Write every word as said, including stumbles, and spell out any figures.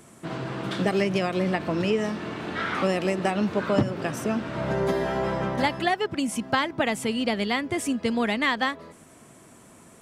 Darles, llevarles la comida, poderles dar un poco de educación. La clave principal para seguir adelante sin temor a nada